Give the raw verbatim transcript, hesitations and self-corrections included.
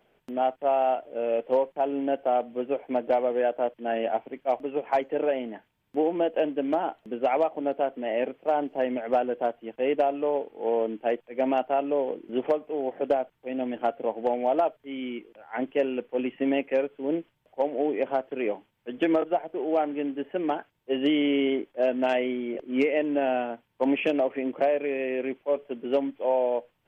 ናታ ተወካልነት ብዙሕ መጋባብያታት ናይ አፍሪካ ብዙሕ አይትረይና ብኡመጠን ድማ ብዛዕባ ኩነታት ናይ ኤርትራ እንታይ ምዕባለታት ይኸይዳሎ እንታይ ተገማት ኣሎ ዝፈልጡ ውሕዳት ኮይኖም ይኻትረኽቦም ዋላ ብቲ ዓንኬል ፖሊሲ ሜከርስ ውን ከምኡ ይኻትርዮ እጅ መብዛሕትኡ እዋን ግን ዝስማ እዚ ናይ ዩኤን ኮሚሽን ኦፍ ኢንኳይሪ ሪፖርት ብዘምጾ